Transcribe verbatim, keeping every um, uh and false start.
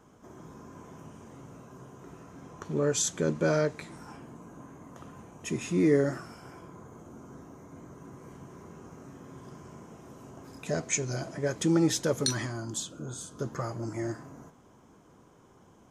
pull our scud back to here, capture that. I got too many stuff in my hands is the problem here.